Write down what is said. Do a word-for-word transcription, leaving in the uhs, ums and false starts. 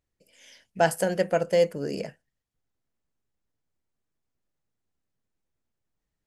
Bastante parte de tu día.